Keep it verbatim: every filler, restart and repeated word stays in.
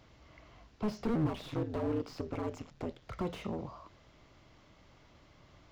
Построй маршрут до улицы Братьев Ткачевых.